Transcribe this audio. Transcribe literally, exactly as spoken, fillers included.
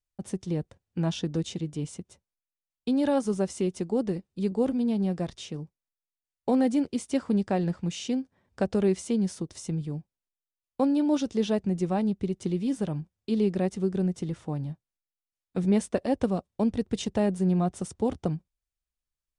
двадцать лет, нашей дочери десять. И ни разу за все эти годы Егор меня не огорчил. Он один из тех уникальных мужчин, которые все несут в семью. Он не может лежать на диване перед телевизором или играть в игры на телефоне. Вместо этого он предпочитает заниматься спортом